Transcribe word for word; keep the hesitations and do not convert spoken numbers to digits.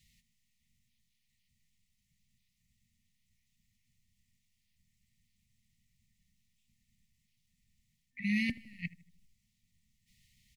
À.